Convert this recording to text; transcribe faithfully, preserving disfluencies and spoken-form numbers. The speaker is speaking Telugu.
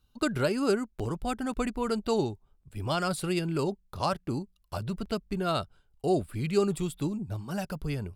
ఒక డ్రైవర్ పొరపాటున పడిపోవడంతో విమానాశ్రయంలో కార్ట్ అదుపు తప్పిన ఓ వీడియోను చూస్తూ నమ్మలేకపోయాను.